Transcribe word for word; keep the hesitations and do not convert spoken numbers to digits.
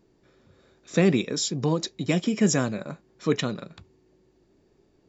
Thaddeus bought Yakikazana for Chana.